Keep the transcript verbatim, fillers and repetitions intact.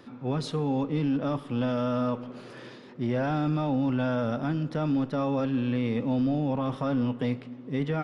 وسوء الأخلاق. يا مولا أنت متولي أمور خلقك، اجعل